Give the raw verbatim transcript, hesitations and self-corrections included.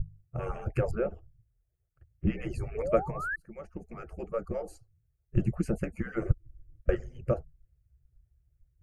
à quinze heures. Et ils ont moins de vacances. Parce que moi, je trouve qu'on a trop de vacances. Et du coup, ça fait que bah, ils partent